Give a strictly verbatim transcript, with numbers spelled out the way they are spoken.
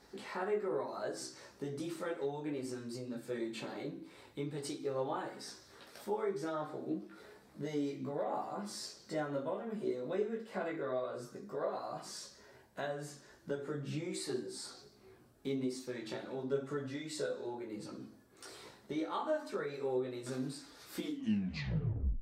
categorise the different organisms in the food chain in particular ways. For example, the grass down the bottom here, we would categorise the grass as the producers in this food chain, or the producer organism. The other three organisms fit into